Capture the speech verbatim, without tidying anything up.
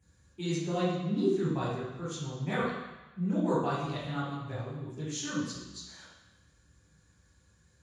It is guided neither by their personal merit nor by the economic value of their services,